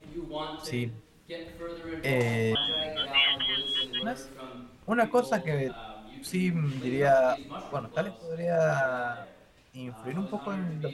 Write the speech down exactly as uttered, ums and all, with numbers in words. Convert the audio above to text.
Sí. Eh, una cosa que sí diría, bueno, tal vez podría influir un poco en lo